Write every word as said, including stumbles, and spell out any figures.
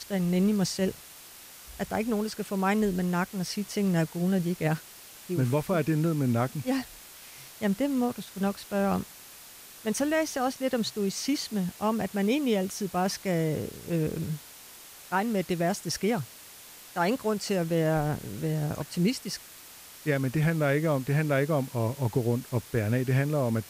modstanden inde i mig selv. At der er ikke nogen, der skal få mig ned med nakken og sige, at tingene er gode, når de ikke er. De Men hvorfor er det ned med nakken? Ja, jamen det må du sgu nok spørge om. Men så læser jeg også lidt om stoicisme, om at man egentlig altid bare skal øh, regne med, at det værste sker. Der er ingen grund til at være, være optimistisk. Ja, men det handler ikke om, det handler ikke om at, at gå rundt og bære af. Det handler om, at